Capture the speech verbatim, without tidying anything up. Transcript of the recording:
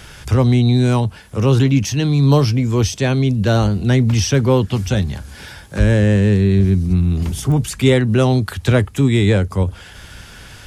promieniują rozlicznymi możliwościami dla najbliższego otoczenia. Słupski Elbląg traktuje jako